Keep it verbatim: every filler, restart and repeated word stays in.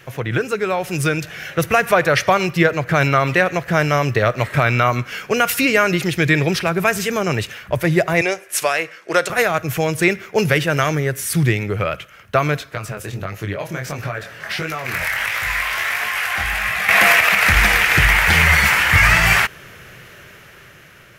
vor die Linse gelaufen sind. Das bleibt weiter spannend, die hat noch keinen Namen, der hat noch keinen Namen, der hat noch keinen Namen. Und nach vier Jahren, die ich mich mit denen rumschlage, weiß ich immer noch nicht, ob wir hier eine, zwei oder drei Arten vor uns sehen und welcher Name jetzt zu denen gehört. Damit ganz herzlichen Dank für die Aufmerksamkeit. Schönen Abend noch.